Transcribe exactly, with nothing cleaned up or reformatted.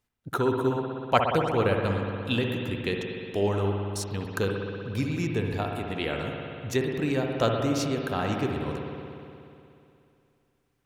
Kho kho, പട്ടംപോരാട്ടം, leg cricket, polo, snooker, gilli danda എന്നിവയാണ് ജനപ്രിയ തദ്ദേശീയ കായിക വിനോദം.